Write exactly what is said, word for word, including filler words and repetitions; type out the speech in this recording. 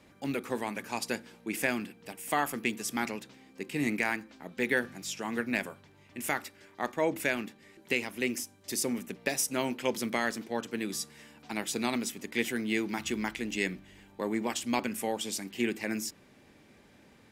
Undercover on the Costa, we found that far from being dismantled, the Kinahan gang are bigger and stronger than ever. In fact, our probe found they have links to some of the best known clubs and bars in Puerto Banús and are synonymous with the Glittering U Matthew Macklin Gym, where we watched mob enforcers and key lieutenants